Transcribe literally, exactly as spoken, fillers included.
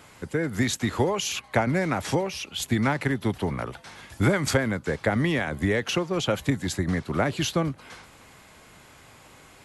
Δυστυχώς κανένα φως στην άκρη του τούνελ. Δεν φαίνεται καμία διέξοδος αυτή τη στιγμή τουλάχιστον